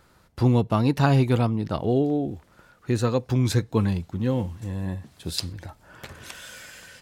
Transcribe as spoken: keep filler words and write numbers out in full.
붕어빵이 다 해결합니다. 오, 회사가 붕세권에 있군요. 예, 좋습니다.